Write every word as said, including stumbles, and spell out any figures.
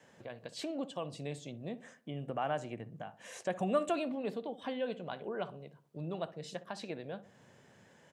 그러니까 친구처럼 지낼 수 있는 인연도 많아지게 된다. 자, 건강적인 부분에서도 활력이 좀 많이 올라갑니다. 운동 같은 거 시작하시게 되면